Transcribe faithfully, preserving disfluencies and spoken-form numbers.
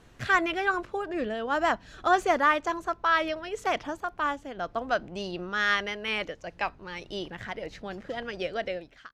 ค่ะเนี่ยก็ยังพูดอยู่เลยว่าแบบเออเสียดายจังสปายังไม่เสร็จถ้าสปาเสร็จเราต้องแบบดีมากแน่ๆเดี๋ยวจะกลับมาอีกนะคะเดี๋ยวชวนเพื่อนมาเยอะกว่าเดิมอีกค่ะ